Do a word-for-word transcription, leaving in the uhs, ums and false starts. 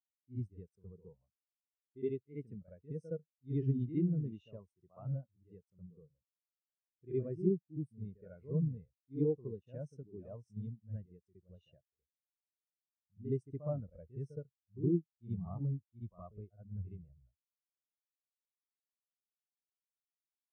из детского дома. Перед этим профессор еженедельно навещал Степана в детском доме. Привозил вкусные пирожные и около часа гулял с ним на детской площадке. Для Степана профессор был и мамой, и папой одновременно.